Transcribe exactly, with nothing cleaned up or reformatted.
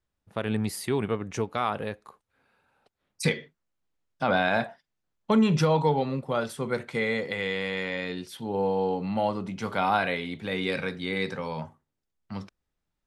fare le missioni, proprio giocare, ecco. Sì, vabbè, ogni gioco comunque ha il suo perché e il suo modo di giocare, i player dietro.